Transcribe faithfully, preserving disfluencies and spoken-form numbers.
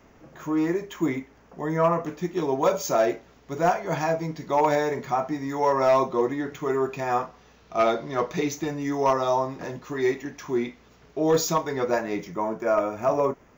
create a tweet where you're on a particular website without you having to go ahead and copy the U R L, go to your Twitter account, uh, you know, paste in the U R L and, and create your tweet or something of that nature. Going to uh, hello